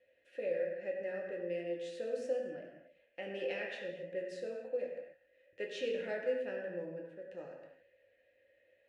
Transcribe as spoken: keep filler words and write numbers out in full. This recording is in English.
affair had now been managed so suddenly, and the action had been so quick, that she had hardly found a moment for thought.